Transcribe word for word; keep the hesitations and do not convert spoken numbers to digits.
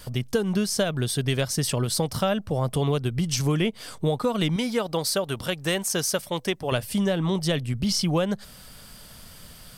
Des tonnes de sable se déversaient sur le Central pour un tournoi de beach volley ou encore les meilleurs danseurs de breakdance s'affrontaient pour la finale mondiale du B C One.